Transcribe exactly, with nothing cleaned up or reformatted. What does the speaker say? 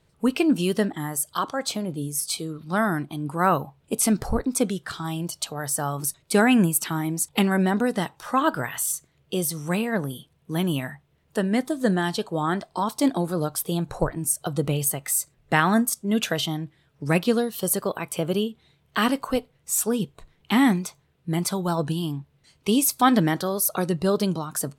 We can view them as opportunities to learn and grow. It's important to be kind to ourselves during these times and remember that progress is rarely linear. The myth of the magic wand often overlooks the importance of the basics: balanced nutrition, regular physical activity, adequate sleep, and mental well-being. These fundamentals are the building blocks of